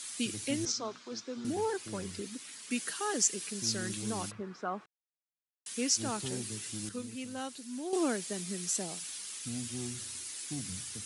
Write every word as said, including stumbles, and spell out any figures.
The insult was the more pointed because it concerned not himself, his daughter, whom he loved more than himself.